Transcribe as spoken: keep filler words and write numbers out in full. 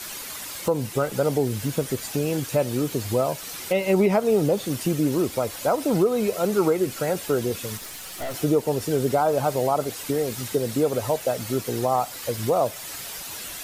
from Brent Venables' defensive scheme, Ted Roof as well. And, and we haven't even mentioned T B Roof. Like, that was a really underrated transfer addition uh, for the Oklahoma Sooners. A guy that has a lot of experience is going to be able to help that group a lot as well.